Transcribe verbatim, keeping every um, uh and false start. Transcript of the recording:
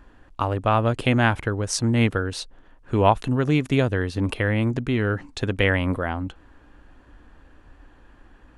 Ali Baba came after with some neighbors, who often relieved the others in carrying the bier to the burying ground.